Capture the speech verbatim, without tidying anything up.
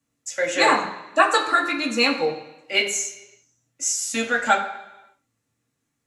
For sure. Yeah, that's a perfect example. It's super com-